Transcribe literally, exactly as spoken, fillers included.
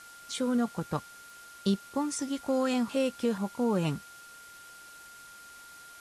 章のこと。一本杉公園平久保公園。